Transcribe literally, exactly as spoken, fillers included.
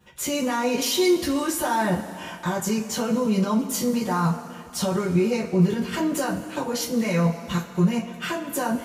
제 나이 쉰두 살, 아직 젊음이 넘칩니다. 저를 위해 오늘은 한 잔 하고 싶네요. 박군의 한 잔